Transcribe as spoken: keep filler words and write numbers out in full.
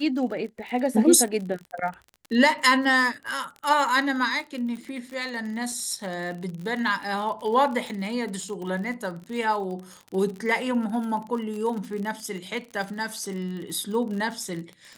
أكيد وبقت حاجة سخيفة بُص جدًا بصراحة. لأ أنا آه، آه، أنا معاك إن في فعلًا ناس بتبان ع واضح إن هي دي شغلانتها فيها و وتلاقيهم هم كل يوم في نفس الحتة، في نفس الأسلوب، نفس ال